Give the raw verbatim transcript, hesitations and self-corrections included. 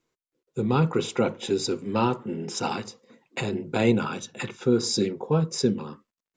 The microstructures of martensite and bainite at first seem quite similar.